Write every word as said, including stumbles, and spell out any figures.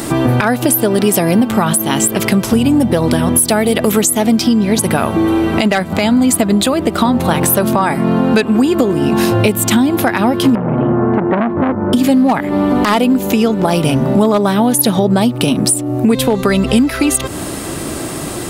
Our facilities are in the process of completing the build-out started over seventeen years ago, and our families have enjoyed the complex so far. But we believe it's time for our community to benefit even more. Adding field lighting will allow us to hold night games, which will bring increased